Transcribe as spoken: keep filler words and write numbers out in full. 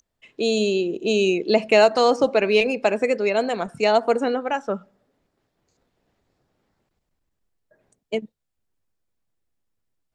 y, y les queda todo súper bien y parece que tuvieran demasiada fuerza en los brazos.